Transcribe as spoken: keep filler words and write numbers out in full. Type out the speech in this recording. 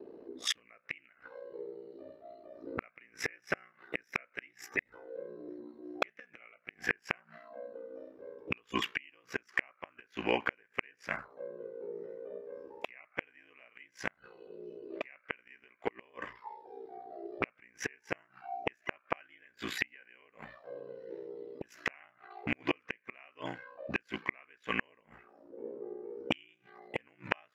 Sonatina. La princesa está triste. ¿Qué tendrá la princesa? Los suspiros escapan de su boca de fresa, que ha perdido la risa, que ha perdido el color. La princesa está pálida en su silla de oro. Está mudo el teclado de su clave sonoro. Y en un vaso